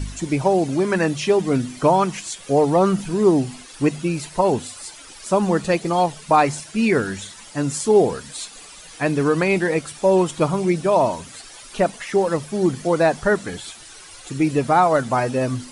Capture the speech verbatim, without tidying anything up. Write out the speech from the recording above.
to behold women and children gaunched or run through with these posts. Some were taken off by spears and swords, and the remainder exposed to hungry dogs, kept short of food for that purpose, to be devoured by them